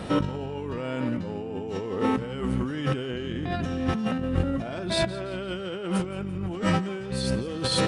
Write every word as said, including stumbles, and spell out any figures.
more and more every day, as heaven would miss the